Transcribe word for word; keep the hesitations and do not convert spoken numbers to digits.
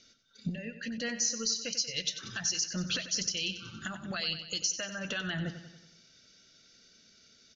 No condenser was fitted as its complexity outweighed its thermodynamic